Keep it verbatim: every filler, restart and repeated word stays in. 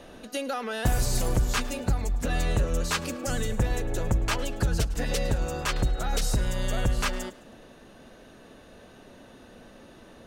You think I'm an asshole, she think I'm a player. She keep running back though, only cause I pay her. Roxanne.